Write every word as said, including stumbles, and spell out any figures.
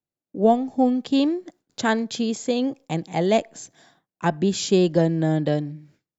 Wong Hung Khim Chan Chee Seng and Alex Abisheganaden